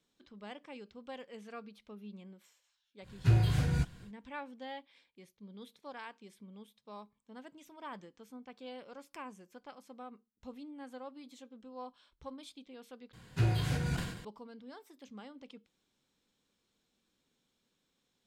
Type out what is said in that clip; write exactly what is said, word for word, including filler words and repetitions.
youtuberka, youtuber zrobić powinien w jakiejś... Naprawdę jest mnóstwo rad, jest mnóstwo... To nawet nie są rady, to są takie rozkazy, co ta osoba powinna zrobić, żeby było pomyśli tej osobie, bo komentujący też mają takie...